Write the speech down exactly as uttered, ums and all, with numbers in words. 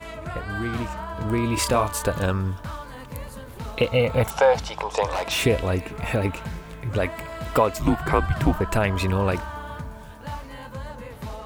it really, really starts to um. It, it, at first, you can think like shit, like like like God's love can't be tough at times, you know, like.